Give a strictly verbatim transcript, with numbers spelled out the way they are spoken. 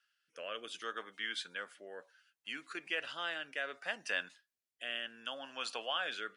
thought it was a drug of abuse, and therefore you could get high on gabapentin, and no one was the wiser